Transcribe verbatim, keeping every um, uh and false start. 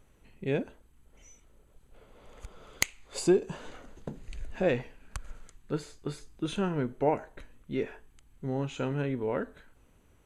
Yeah? Sit. Hey, let's let's let's show him how you bark. Yeah. You wanna show him how you bark?